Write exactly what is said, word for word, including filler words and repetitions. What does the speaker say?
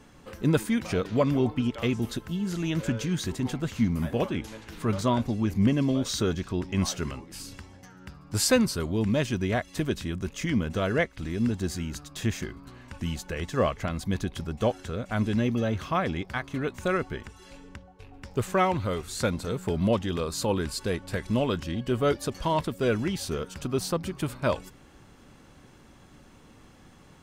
In the future, one will be able to easily introduce it into the human body, for example with minimal surgical instruments. The sensor will measure the activity of the tumour directly in the diseased tissue. These data are transmitted to the doctor and enable a highly accurate therapy. The Fraunhofer Center for Modular Solid-State Technology devotes a part of their research to the subject of health.